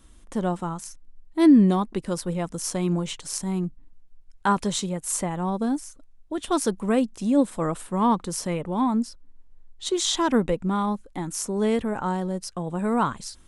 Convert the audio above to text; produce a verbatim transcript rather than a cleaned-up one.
of us, and not because we have the same wish to sing." After she had said all this, which was a great deal for a frog to say at once, she shut her big mouth and slid her eyelids over her eyes.